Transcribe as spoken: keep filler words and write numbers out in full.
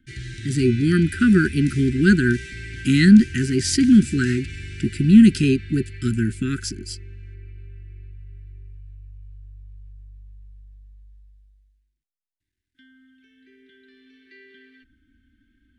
as a warm cover in cold weather and as a signal flag to communicate with other foxes.